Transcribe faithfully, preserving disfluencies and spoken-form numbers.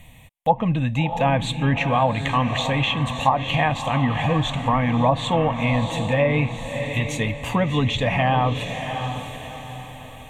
Welcome to the Deep Dive Spirituality Conversations podcast. I'm your host, Brian Russell, and today it's a privilege to have